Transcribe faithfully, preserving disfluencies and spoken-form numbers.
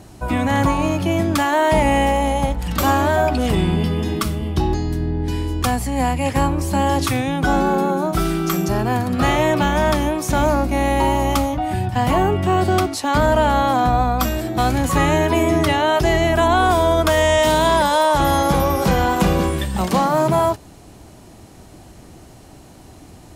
유난히 긴 나의 밤을 따스하게 감싸주고 잔잔한 내 마음속에 하얀 파도처럼 어느새 밀려들어오네. I wanna